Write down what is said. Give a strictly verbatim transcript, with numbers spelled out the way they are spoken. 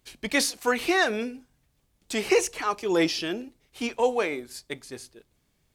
Because for him, to his calculation, he always existed.